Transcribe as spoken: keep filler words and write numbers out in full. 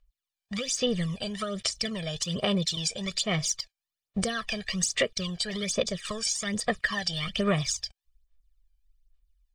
This even involved stimulating energies in the chest, dark and constricting, to elicit a false sense of cardiac arrest.